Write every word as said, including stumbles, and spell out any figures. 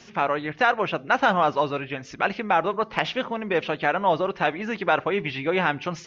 فراگیرتر باشد، نه تنها از آزار جنسی بلکه مردم را تشویق کنیم به افشا کردن آزار و تبعیضی که بر پایه ویژگی‌های همچون